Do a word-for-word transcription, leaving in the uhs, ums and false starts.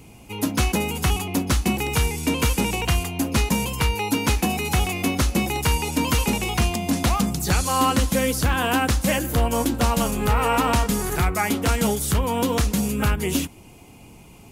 Cemali köyse telefonum dalından, haberden olsun memiş